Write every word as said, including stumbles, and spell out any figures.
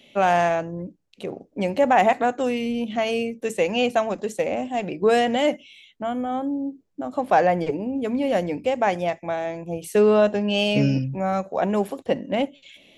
là kiểu những cái bài hát đó tôi hay tôi sẽ nghe xong rồi tôi sẽ hay bị quên ấy. Nó nó nó không phải là những giống như là những cái bài nhạc mà ngày xưa tôi Ừ. nghe ờ, của anh Noo Phước Thịnh ấy.